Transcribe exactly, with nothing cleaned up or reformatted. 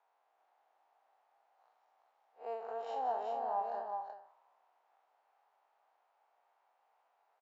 Переключи на две ноты.